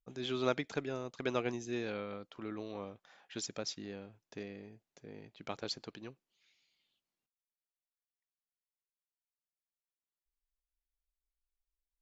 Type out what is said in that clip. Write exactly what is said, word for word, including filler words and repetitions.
Des Jeux Olympiques très bien, très bien organisés euh, tout le long. Euh, je ne sais pas si euh, t'es- t'es- tu partages cette opinion.